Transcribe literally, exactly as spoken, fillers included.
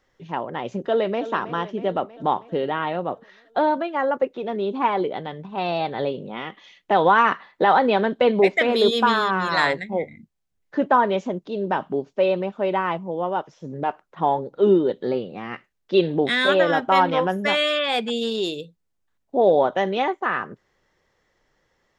แถวไหนฉันก็เลยไม่สามารถที่จะแบบบอกเธอได้ว่าแบบเออไม่งั้นเราไปกินอันนี้แทนหรืออันนั้นแทนอะไรอย่างเงี้ยแต่ว่าแล้วอันเนี้ยมันเป็นบุฟเฟ่ต์หเอ้ยแต่มีรือเปล่ามีมีร้านอาผมหารคือตอนเนี้ยฉันกินแบบบุฟเฟ่ต์ไม่ค่อยได้เพราะว่าแบบฉันแบบท้องอืดอะไรอย่างเงี้ยกินบุฟอ้าวเฟ่ต์แต่มันเป็นแล้วตอนเนี้ยบุฟเฟ่มันแบบต์ดีโหแต่เนี้ยสาม